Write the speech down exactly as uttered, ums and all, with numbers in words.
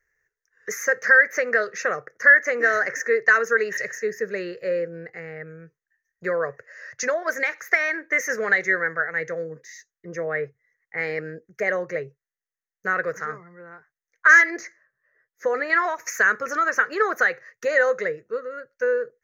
So third single, shut up. Third single, exclu- that was released exclusively in um, Europe. Do you know what was next then? This is one I do remember and I don't enjoy. Um, Get Ugly. Not a good song. I don't remember that. And, funny enough, samples another song. You know, it's like, Get Ugly.